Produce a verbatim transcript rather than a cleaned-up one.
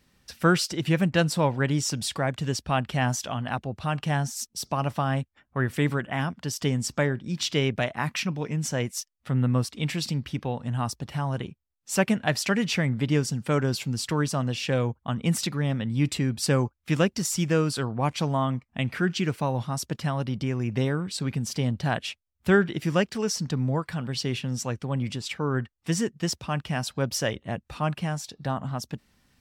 First, if you haven't done so already, subscribe to this podcast on Apple Podcasts, Spotify, or your favorite app to stay inspired each day by actionable insights from the most interesting people in hospitality. Second, I've started sharing videos and photos from the stories on this show on Instagram and YouTube, so if you'd like to see those or watch along, I encourage you to follow Hospitality Daily there so we can stay in touch. Third, if you'd like to listen to more conversations like the one you just heard, visit this podcast website at podcast dot hospitality.